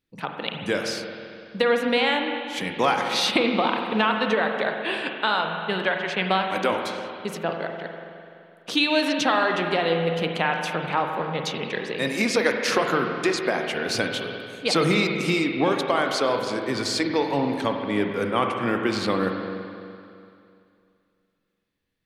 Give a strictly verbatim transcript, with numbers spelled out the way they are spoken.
company. Yes. There was a man... Shane Black. Shane Black, not the director. Um, you know the director, Shane Black? I don't. He's a film director. He was in charge of getting the Kit Kats from California to New Jersey. And he's like a trucker dispatcher, essentially. Yeah. So he, he works by himself, is a single-owned company, an entrepreneur, business owner.